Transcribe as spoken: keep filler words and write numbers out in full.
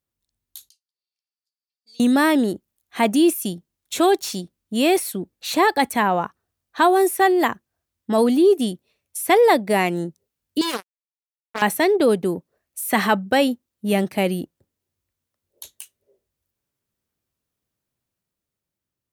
Limami, hadisi, coci, Yesu, shaƙatawa, hawan sallah, maulidi, sallar gani, iyo, wasan dodo, sahabbai, Yankari.